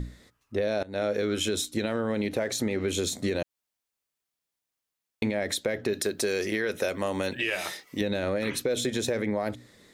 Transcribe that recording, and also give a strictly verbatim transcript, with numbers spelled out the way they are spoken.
Yeah, no, it was just, you know, I remember when you texted me, it was just, you know, I expected to, to hear at that moment. Yeah. You know, and especially just having watched